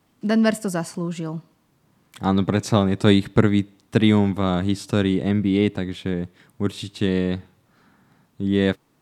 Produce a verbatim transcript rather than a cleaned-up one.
Denver to zaslúžil. Áno, predsa len je to ich prvý triumf v histórii en bí ej, takže určite je